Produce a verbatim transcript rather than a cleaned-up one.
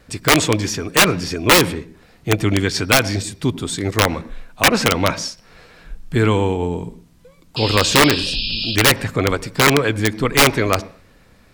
Vaticano son, eran diecinueve entre universidades e institutos en Roma. Ahora serán más. Pero con relaciones directas con el Vaticano, el director entra en la